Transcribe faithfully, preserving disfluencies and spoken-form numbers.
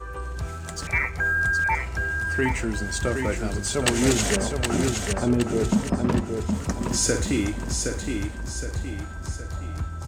creatures and stuff like that. But several years ago, several years ago, I made the, I made the settee, settee, settee, settee.